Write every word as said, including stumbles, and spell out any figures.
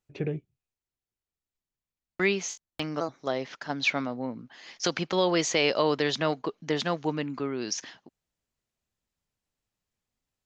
today? Every single life comes from a womb. So people always say, "Oh, there's no gu- there's no woman gurus."